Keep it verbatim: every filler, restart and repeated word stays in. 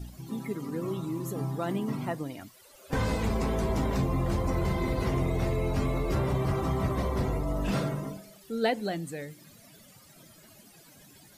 He could really use a running headlamp. Lead lenser.